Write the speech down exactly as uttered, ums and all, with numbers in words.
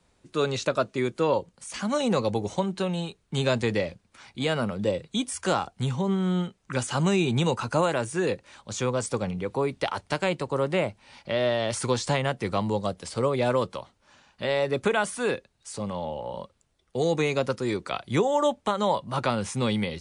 にしたかっていうと、寒いのが僕本当に苦手で嫌なので、いつか日本が寒いにもかかわらずお正月とかに旅行行ってあったかいところで、えー、過ごしたいなっていう願望があって、それをやろうと、えー、でプラスその欧米型というかヨーロッパのバカンスのイメー